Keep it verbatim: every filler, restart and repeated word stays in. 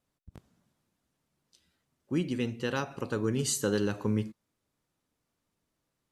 Qui diventerà protagonista della committente